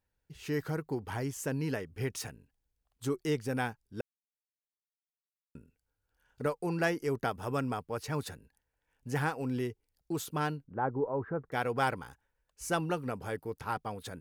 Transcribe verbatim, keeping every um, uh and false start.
शेखरको भाइ सन्नीलाई भेट्छन्, जो एकजना ला र उनलाई एउटा भवनमा पछ्याउँछन् जहाँ उनले उस्मान लागुऔषध कारोबारमा संलग्न भएको थाहा पाउँछन्।